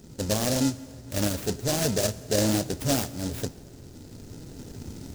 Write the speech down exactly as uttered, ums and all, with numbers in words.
at the bottom, and a supply bus going at the top. Now, the